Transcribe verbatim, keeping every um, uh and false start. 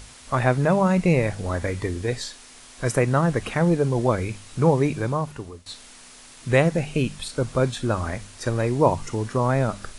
I have no idea why they do this, as they neither carry them away nor eat them afterwards. There the heaps the buds lie till they rot or dry up,